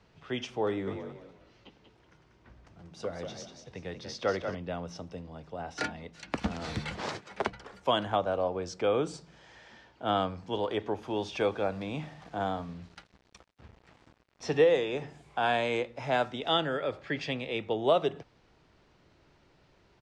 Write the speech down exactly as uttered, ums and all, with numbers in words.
preach for you. I'm sorry, I just I think I just started coming down with something like last night. Um, fun how that always goes. Um, little April Fool's joke on me. Um, today, I have the honor of preaching a beloved